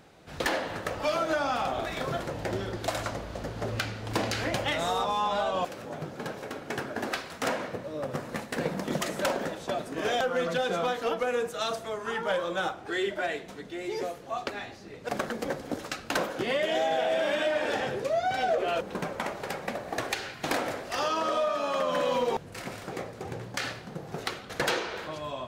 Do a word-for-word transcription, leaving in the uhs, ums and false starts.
Every judge Michael Brennan's asked for a rebate on that. Rebate, McGee, you got to pop that shit. Yeah! Yeah. There you go. Oh! Oh!